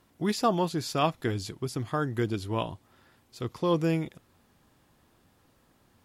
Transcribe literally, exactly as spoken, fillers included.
We sell mostly soft goods with some hard goods as well. So clothing,